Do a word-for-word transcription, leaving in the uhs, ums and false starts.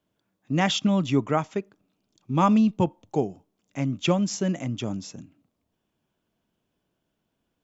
National Geographic, Mamy Poko and Johnson and Johnson